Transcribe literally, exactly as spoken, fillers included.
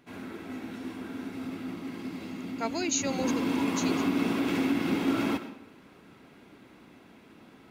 Кого еще можно подключить?